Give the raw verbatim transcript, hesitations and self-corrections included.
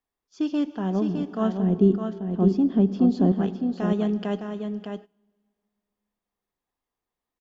司機大佬唔該快啲，頭先喺天水圍嘉欣街嘉欣街